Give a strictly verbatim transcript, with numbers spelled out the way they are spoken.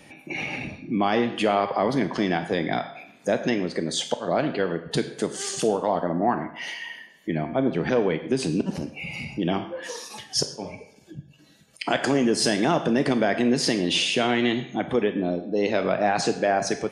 My job, I was going to clean that thing up. That thing was going to sparkle. I didn't care if it took till four o'clock in the morning. You know, I've been through hell week. This is nothing, you know. So I cleaned this thing up, and they come back in. This thing is shining. I put it in a, they have an acid bath. They put